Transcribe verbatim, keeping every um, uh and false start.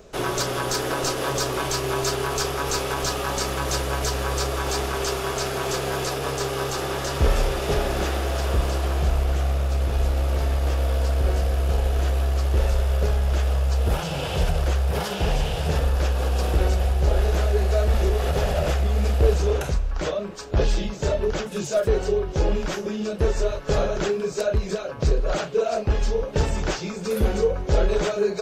साढ़े कोल सोनी कुड़ियां दे साथ सारा दिन सारी रात रात दा मुझो किसी चीज दी मिलो साढ़े बारे